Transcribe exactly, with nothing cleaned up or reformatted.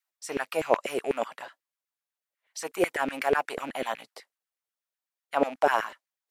sillä keho ei unohda. Se tietää, minkä läpi on elänyt. Ja mun pää